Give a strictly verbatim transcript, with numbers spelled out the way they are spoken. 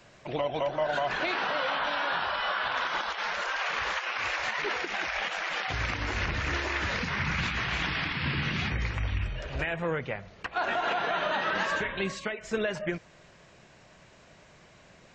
Never again. Strictly straights and lesbians.